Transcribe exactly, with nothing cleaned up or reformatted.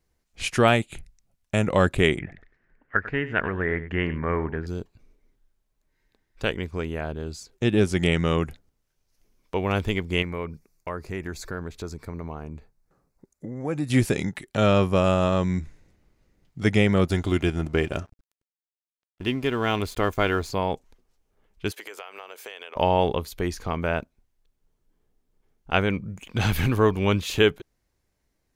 Strike, and Arcade. Arcade's not really a game mode, is it? Technically, yeah, it is. It is a game mode. But when I think of game mode, Arcade or Skirmish doesn't come to mind. What did you think of um, the game modes included in the beta? I didn't get around to Starfighter Assault just because I'm not a fan at all of space combat. I haven't, I haven't rode one ship